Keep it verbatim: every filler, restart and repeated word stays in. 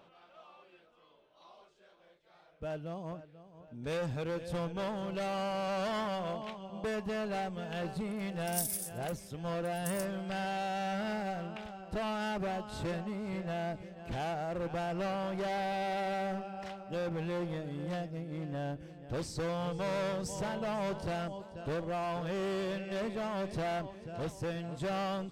بلا مهر تو مولا به دلم عزینه رسم و ره من تا ابد شنینه کربلای قبله یقینه تو صوم و صلاتم تو راه نجاتم حسین جان